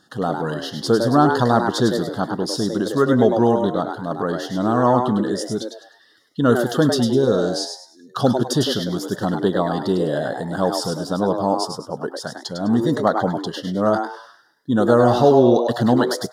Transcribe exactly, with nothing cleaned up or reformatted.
collaboration. So it's around collaboratives with a capital C, but it's really more broadly about collaboration. And our argument is that, you know, for twenty years, competition was the kind of big idea in the health service and other parts of the public sector. And we think about competition, there are, you know, there are whole economics